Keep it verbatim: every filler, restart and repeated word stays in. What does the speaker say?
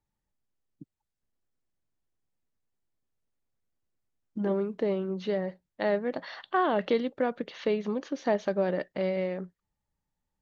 Não entende, é. É verdade. Ah, aquele próprio que fez muito sucesso agora, é